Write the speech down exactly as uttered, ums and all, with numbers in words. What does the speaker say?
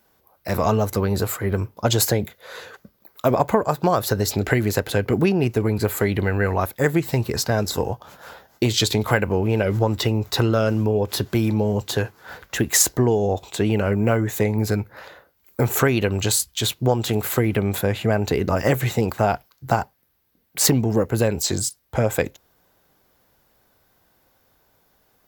ever. I love the Wings of Freedom. I just think, I, I, probably, I might have said this in the previous episode, but we need the Wings of Freedom in real life. Everything it stands for is just incredible, you know, wanting to learn more, to be more, to to explore, to, you know, know things, and and freedom, just, just wanting freedom for humanity. Like, everything that that symbol represents is perfect.